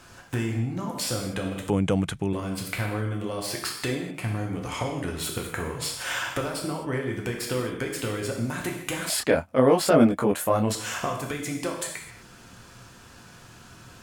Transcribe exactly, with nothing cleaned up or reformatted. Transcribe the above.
The not so indomitable indomitable Lions of Cameroon in the last sixteen. Cameroon were the holders, of course. But that's not really the big story. The big story is that Madagascar are also in the quarterfinals after beating Doctor